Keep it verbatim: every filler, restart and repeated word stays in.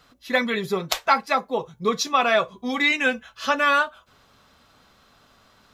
희랑별님 손 딱 잡고 놓지 말아요. 우리는 하나.